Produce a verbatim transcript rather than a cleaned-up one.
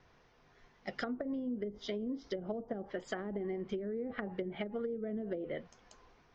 Accompanying this change, the hotel facade and interior have been heavily renovated.